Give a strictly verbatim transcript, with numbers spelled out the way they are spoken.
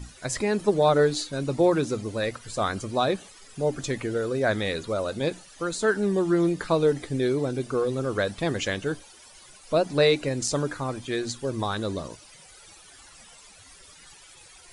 I scanned the waters and the borders of the lake for signs of life, more particularly, I may as well admit, for a certain maroon-colored canoe and a girl in a red tam-o'-shanter, but lake and summer cottages were mine alone.